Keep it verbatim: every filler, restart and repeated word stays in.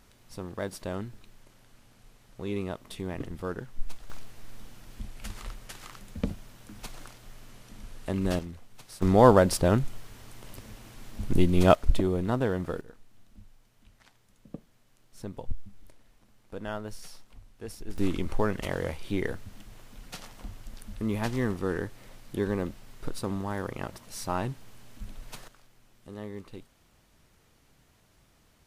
some redstone leading up to an inverter. And then some more redstone leading up to another inverter. Simple. But now this this is the important area here. When you have your inverter, you're going to put some wiring out to the side. And now you're going to take